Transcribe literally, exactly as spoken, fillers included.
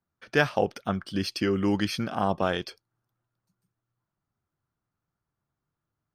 der hauptamtlich-theologischen Arbeit.